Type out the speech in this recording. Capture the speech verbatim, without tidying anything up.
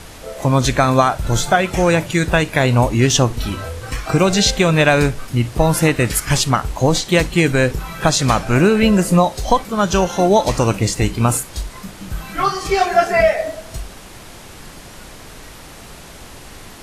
この時間は都市対抗野球大会の優勝旗、黒字式を狙う日本製鉄鹿島公式野球部鹿島ブルーウィングスのホットな情報をお届けしていきます。黒字式を目指して